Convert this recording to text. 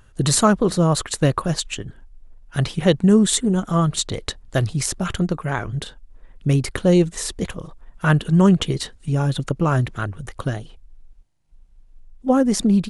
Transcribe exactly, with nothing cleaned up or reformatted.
The disciples asked their question, and he had no sooner answered it than he spat on the ground, made clay of the spittle, and anointed the eyes of the blind man with the clay. Why this needy